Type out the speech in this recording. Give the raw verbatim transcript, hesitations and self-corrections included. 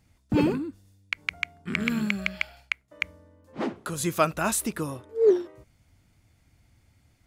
Mm? Mm. Così fantastico!